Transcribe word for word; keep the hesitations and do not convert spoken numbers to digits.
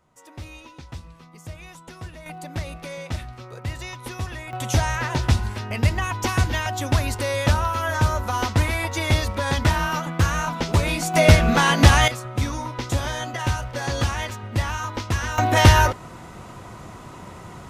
To me, you say it's too late to make it, but is it too late to try? And in our time that you wasted, all of our bridges burned down. I've wasted my nights, you turned out the lights, now I'm paralyzed.